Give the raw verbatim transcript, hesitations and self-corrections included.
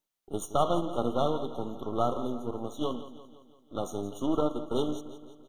estaba encargado de controlar la información, la censura de prensa